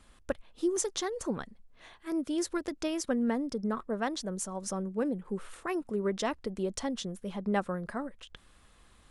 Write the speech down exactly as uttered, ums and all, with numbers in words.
But he was a gentleman, and these were the days when men did not revenge themselves on women who frankly rejected the attentions they had never encouraged.